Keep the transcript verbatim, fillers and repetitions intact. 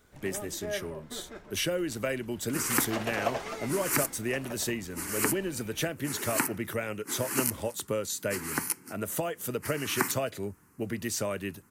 Business Insurance. The show is available to listen to now and right up to the end of the season, where the winners of the Champions Cup will be crowned at Tottenham Hotspur Stadium, and the fight for the Premiership title will be decided